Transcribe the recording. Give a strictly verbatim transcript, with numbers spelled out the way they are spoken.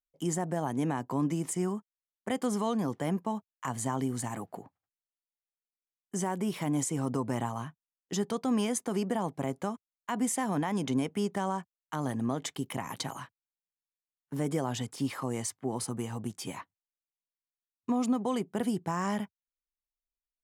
Izabela nemá kondíciu, preto zvolnil tempo a vzal ju za ruku. Zadýchane si ho doberala, že toto miesto vybral preto, aby sa ho na nič nepýtala a len mlčky kráčala. Vedela, že ticho je spôsob jeho bytia. Možno boli prvý pár,